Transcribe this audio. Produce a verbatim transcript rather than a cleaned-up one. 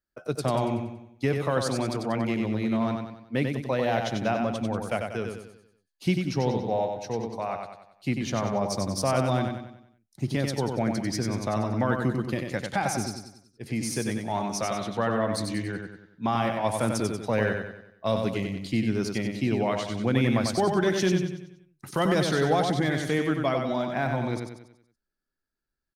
the tone, give Carson Wentz a run game to lean on, make the play action that much more effective, keep control of the ball, control the clock, keep Deshaun Watson on the sideline. He can't score points if he's sitting on the sideline. Amari Cooper can't catch passes if he's sitting on the sideline. So Brian Robinson Junior, my offensive player of the game, key to this game, key to Washington winning. In my score prediction from yesterday, Washington Commanders favored by one at home.